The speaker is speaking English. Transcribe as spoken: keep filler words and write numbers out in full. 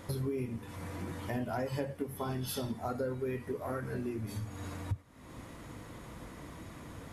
was weaned, and I had to find some other way to earn a living.